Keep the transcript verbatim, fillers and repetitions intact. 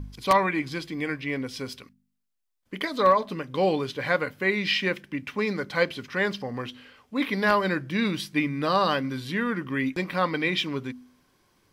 It's already existing energy in the system. Because our ultimate goal is to have a phase shift between the types of transformers, we can now introduce the non, the zero degree, in combination with the